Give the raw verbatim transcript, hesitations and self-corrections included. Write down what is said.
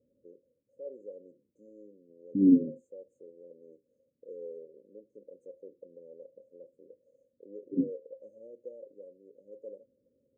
خارج عن الدين والممارسات يعني ممكن أن تقول أنها لا أخلاقية. هذا يعني هذا